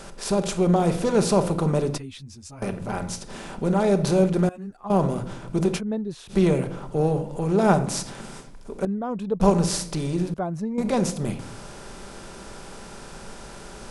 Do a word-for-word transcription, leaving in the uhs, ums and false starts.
Such were my philosophical meditations as I advanced, when I observed a man in armour, with a tremendous spear or, or lance, and mounted upon a steed advancing against me.